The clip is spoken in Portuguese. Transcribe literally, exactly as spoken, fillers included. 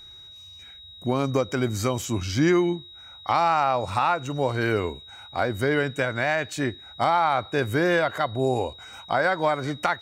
Quando a televisão surgiu, ah, o rádio morreu. Aí veio a internet, ah, a T V acabou. Aí agora a gente está